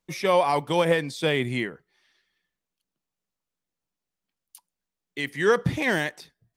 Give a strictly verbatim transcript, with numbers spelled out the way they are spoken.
show, I'll go ahead and say it here. If you're a parent